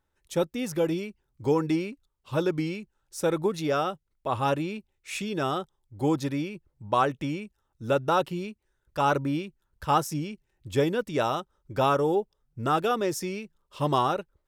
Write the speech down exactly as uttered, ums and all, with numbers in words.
Chhattisgarhi, Gondi, Halbi, Surgujia, Pahari, Shina, Gojri, Balti, Ladakhi, Karbi, Khasi, Jaintia, Garo, Nagamese, Hmar